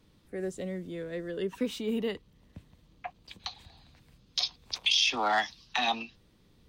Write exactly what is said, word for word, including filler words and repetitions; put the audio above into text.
for this interview. I really appreciate it. Sure. Um,